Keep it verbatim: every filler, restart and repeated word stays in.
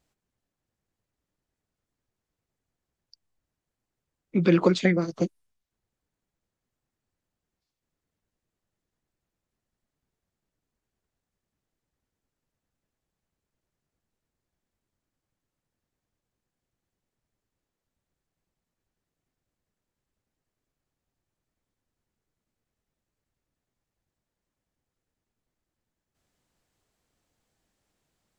बिल्कुल सही बात है।